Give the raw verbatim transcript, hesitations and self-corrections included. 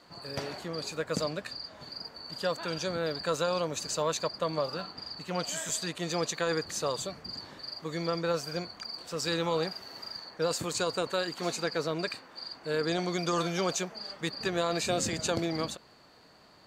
E, iki maçı da kazandık. İki hafta önce bir kazaya uğramıştık. Savaş kaptan vardı. İki maç üst üste ikinci maçı kaybetti sağ olsun. Bugün ben biraz dedim sazı elime alayım. Biraz fırça ata ata iki maçı da kazandık. E, benim bugün dördüncü maçım. Bittim ya, nişanlısı gideceğim bilmiyorum.